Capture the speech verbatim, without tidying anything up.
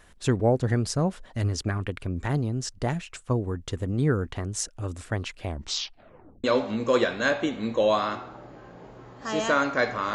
Sir Walter himself and his mounted companions dashed forward to the nearer tents of the French camps. 有五個人呢，邊五個啊？先生太太。